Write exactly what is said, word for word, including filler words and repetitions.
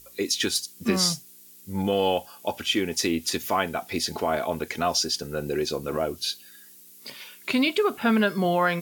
It's just there's mm. more opportunity to find that peace and quiet on the canal system than there is on the roads. Can you do a permanent mooring